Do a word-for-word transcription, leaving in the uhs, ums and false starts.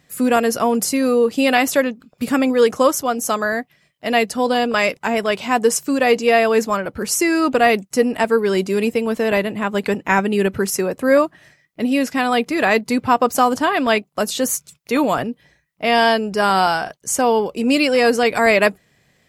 food on his own too. He and I started becoming really close one summer, and I told him I, I like had this food idea I always wanted to pursue, but I didn't ever really do anything with it. I didn't have like an avenue to pursue it through. And he was kind of like, dude, I do pop-ups all the time. Like, let's just do one. And uh, so immediately I was like, all right, I've